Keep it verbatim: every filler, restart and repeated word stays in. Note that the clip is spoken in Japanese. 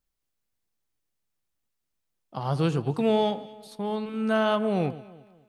ああ、どうでしょう。僕も、そんなも